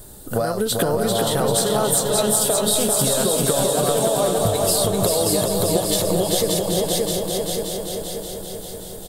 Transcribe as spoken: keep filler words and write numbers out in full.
Well, just go to Chelsea. Some goal, yeah. Watch it, watch it, watch it.